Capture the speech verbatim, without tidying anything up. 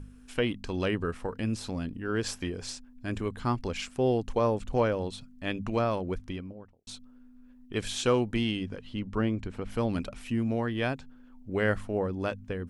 fate to labor for insolent Eurystheus, and to accomplish full twelve toils, and dwell with the immortals. If so be that he bring to fulfillment a few more yet, wherefore let there